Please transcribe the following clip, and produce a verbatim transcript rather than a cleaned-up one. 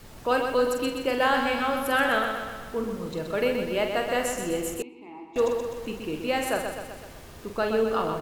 Call अचकीत केला हें हांव जाणां, पूण म्हजे कडेन येता त्या सी एस के खेळाच्यो तिकेटी आसात. तुका येवंक आवडटा?